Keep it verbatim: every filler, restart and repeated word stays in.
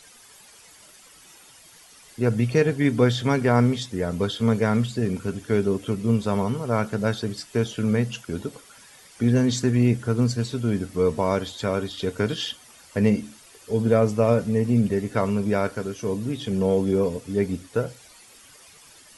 Ya bir kere bir başıma gelmişti, yani başıma gelmiş dedim, Kadıköy'de oturduğum zamanlar arkadaşla bisiklet sürmeye çıkıyorduk. Birden işte bir kadın sesi duyduk, böyle bağırış çağırış yakarış. Hani o biraz daha ne diyeyim delikanlı bir arkadaş olduğu için ne oluyor ya gitti.